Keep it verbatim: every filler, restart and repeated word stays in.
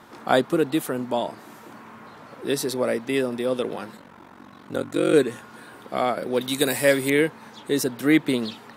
I put a different ball. This is what I did on the other one. Not good. Uh, what you're gonna have here is a dripping